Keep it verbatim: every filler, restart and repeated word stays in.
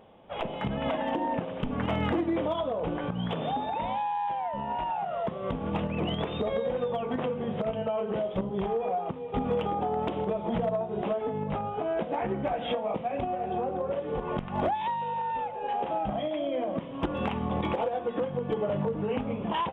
Modo. Got the winner, but we're going to be signing autographs over here. Uh, plus, we got all this record. Now you guys show up, man. You guys run already? Damn! I'd have to drink with you, but I quit drinking.